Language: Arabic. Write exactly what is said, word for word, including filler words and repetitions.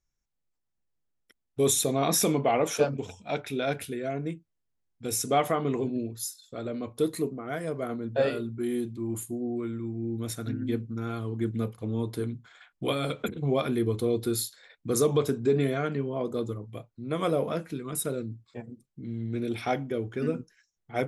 بص انا اصلا ما بعرفش كمل. اطبخ اكل اكل يعني. بس بعرف اعمل غموس، فلما بتطلب معايا بعمل بقى ايوه. البيض وفول ومثلا مم. جبنة وجبنة بطماطم و- واقلي بطاطس. بظبط الدنيا يعني واقعد اضرب بقى. انما لو اكل مثلا جامد. من الحاجة وكده، مم.